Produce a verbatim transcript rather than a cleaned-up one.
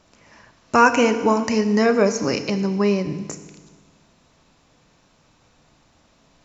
Bucket waited nervously in the wind.